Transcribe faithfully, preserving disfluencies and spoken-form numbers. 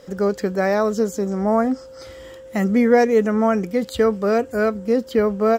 To go to dialysis in the morning and be ready in the morning to get your butt up, get your butt